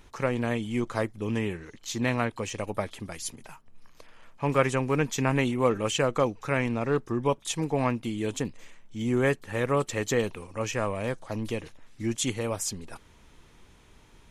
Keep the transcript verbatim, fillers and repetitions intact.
우크라이나의 이유 가입 논의를 진행할 것이라고 밝힌 바 있습니다. 헝가리 정부는 지난해 이월 러시아가 우크라이나를 불법 침공한 뒤 이어진 이유의 테러 제재에도 러시아와의 관계를 유지해왔습니다.